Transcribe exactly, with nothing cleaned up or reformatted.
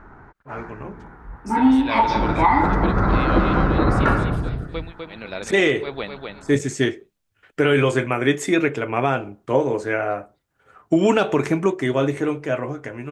Algo, ¿no? Sí, la verdad, la verdad, la película, sí, sí, fue, fue muy bueno, la verdad, fue, fue Sí, bueno, fue bueno. sí, sí, sí. Pero los del Madrid sí reclamaban todo, o sea, hubo una, por ejemplo, que igual dijeron que a Roja Camino